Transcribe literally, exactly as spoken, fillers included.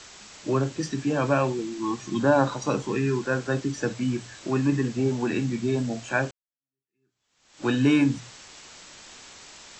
وركزت فيها بقى، و- وده خصائصه ايه، وده ازاي تكسب بيه، والميدل جيم والاند جيم ومش عارف واللينز.